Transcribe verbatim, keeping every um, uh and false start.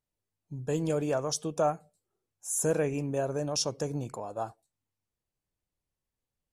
Behin hori adostuta, zer egin behar den oso teknikoa da.